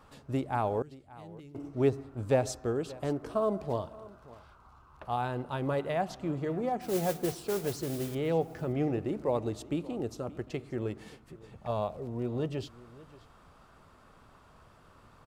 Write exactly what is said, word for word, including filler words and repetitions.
the hours ending with Vespers and Compline. And I might ask you here, we actually have this service in the Yale community, broadly speaking. It's not particularly uh, religious.